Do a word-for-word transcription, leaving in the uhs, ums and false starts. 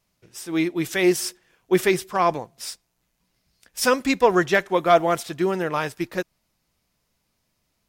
So we, we face we face problems. Some people reject what God wants to do in their lives because